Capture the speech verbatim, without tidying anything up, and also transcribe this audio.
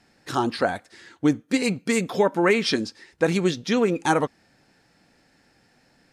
contract with big, big corporations that he was doing out of a